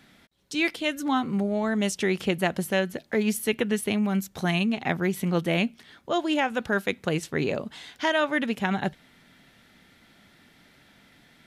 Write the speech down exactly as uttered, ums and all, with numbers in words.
Do your kids want more Mystery Kids episodes? Are you sick of the same ones playing every single day? Well, we have the perfect place for you. Head over to become a